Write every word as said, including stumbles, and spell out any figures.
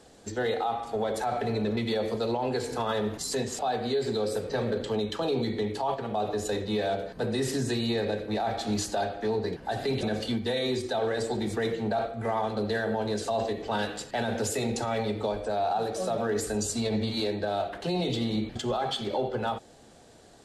It's very up for what's happening in Namibia. For the longest time, since five years ago, September twenty twenty, we've been talking about this idea, but this is the year that we actually start building. I think in a few days, Dalres will be breaking that ground on their ammonia sulfate plant. And at the same time, you've got uh, Alex Savaris and C M B and uh, Cleanergy to actually open up